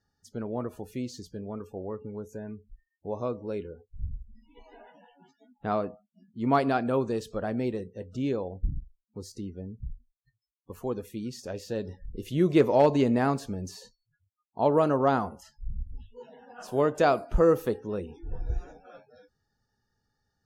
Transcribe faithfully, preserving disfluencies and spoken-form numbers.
It's been a wonderful feast. It's been wonderful working with them. We'll hug later. Now, you might not know this, but I made a, a deal with Stephen before the feast. I said, if you give all the announcements, I'll run around. It's worked out perfectly.